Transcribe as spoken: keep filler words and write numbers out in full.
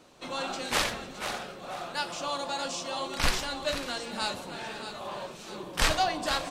نقشا رو برای شیعه میکشن بدونن این حرف رو. صدا اینجا